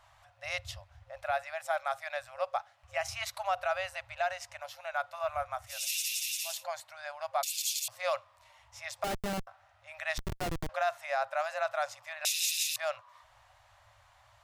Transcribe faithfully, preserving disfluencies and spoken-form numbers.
De hecho, entre las diversas naciones de Europa, y así es como a través de pilares que nos unen a todas las naciones hemos construido Europa. Si España ingresó en la democracia a través de la transición y la transición,